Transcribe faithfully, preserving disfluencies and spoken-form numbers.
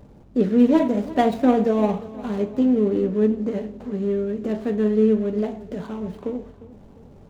If we had a special door, I think we won't that we definitely won't let the house go.